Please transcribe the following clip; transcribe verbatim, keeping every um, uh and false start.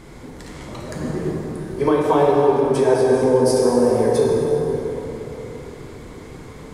You might find a little bit of jazz influence thrown in here too.